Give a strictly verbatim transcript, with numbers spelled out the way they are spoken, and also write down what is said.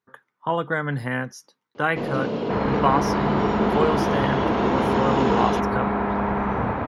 hologram-enhanced, die-cut, embossing, foil stamped, or foil embossed covers.